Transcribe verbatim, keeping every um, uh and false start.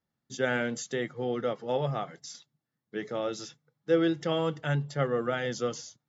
giants take hold of our hearts because they will taunt and terrorize us